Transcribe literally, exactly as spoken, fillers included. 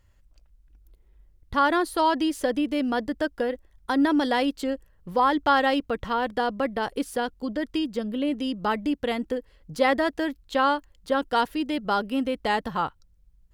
ठारां सौ दी सदी दे मद्ध तक्कर, अनामलाई च वालपाराई पठार दा बड्डा हिस्सा कुदरती जंगलें दी बाड्ढी परैंत्त जैदातर चाह् जां कॉफी दे बागें दे तैह्‌त हा।